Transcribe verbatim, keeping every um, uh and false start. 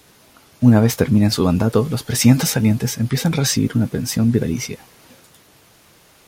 Una vez terminen su mandato, los presidentes salientes empiezan a recibir una pensión vitalicia.